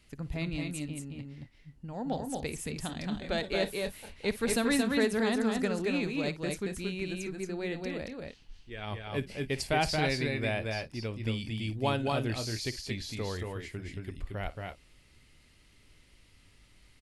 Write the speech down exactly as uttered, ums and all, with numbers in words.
the companions, the companions in, in normal, normal space, space and time. time. But, but if, if if for if some for reason Fraser Hines was going to leave, leave, like, like this would be this would be the way to do it. Do it. Yeah, yeah. It, it, it's, fascinating it's fascinating that, that you know the, the, the one, one other sixties story for sure that you could perhaps